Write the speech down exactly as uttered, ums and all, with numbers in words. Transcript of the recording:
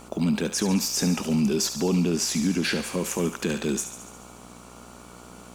Dokumentationszentrum des Bundes jüdischer Verfolgter des